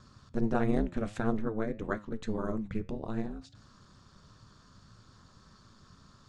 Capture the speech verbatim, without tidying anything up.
Then Diane could have found her way directly to her own people, I asked.